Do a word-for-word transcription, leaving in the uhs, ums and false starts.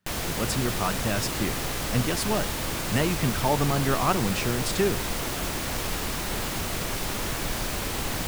What's in your podcast queue? And guess what? Now you can call them on your auto insurance too.